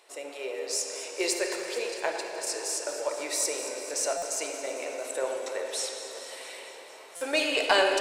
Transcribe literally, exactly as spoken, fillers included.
thing years is the complete antithesis of what you've seen this, this evening in the film clips. For me and